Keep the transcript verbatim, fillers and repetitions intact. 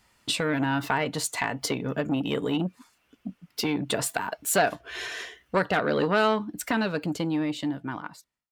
sure enough, I just had to immediately do just that. So worked out really well. It's kind of a continuation of my last